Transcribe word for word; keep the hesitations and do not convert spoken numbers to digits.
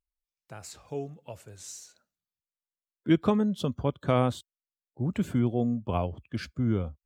Das Homeoffice. Willkommen zum Podcast Gute Führung braucht Gespür.